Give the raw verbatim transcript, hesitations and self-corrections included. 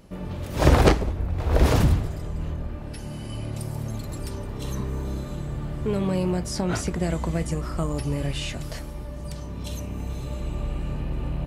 Но моим отцом всегда руководил холодный расчет.